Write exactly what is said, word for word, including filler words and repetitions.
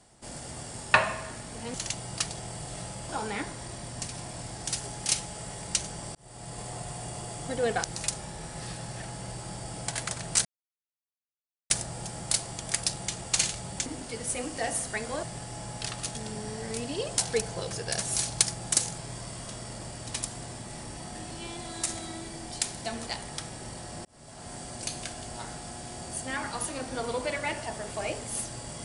Hold on there. We're doing about do the same with this. Sprinkle it. Alrighty. Three cloves of this. And done with that. Alright. So now we're also going to put a little bit of red pepper flakes.